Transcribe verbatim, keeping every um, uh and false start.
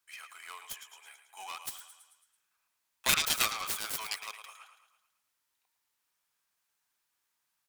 ひゃくよんじゅうごねんごがつ、パルチザンが戦争に勝った。